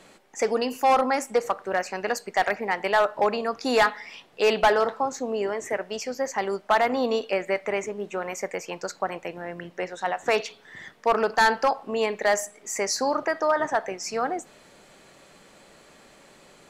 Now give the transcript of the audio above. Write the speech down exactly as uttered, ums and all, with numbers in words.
Según informes de facturación del Hospital Regional de la Orinoquía, el valor consumido en servicios de salud para Nini es de trece millones setecientos cuarenta y nueve mil pesos a la fecha. Por lo tanto, mientras se surte todas las atenciones